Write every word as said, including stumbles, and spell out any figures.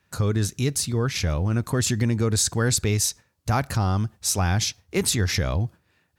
Code is It's Your Show. And of course, you're going to go to squarespace.com slash It's Your Show.